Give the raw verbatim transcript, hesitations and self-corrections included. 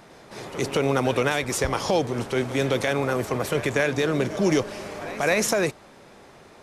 Esto en una motonave que se llama Hope, lo estoy viendo acá en una información que trae el diario El Mercurio. Para esa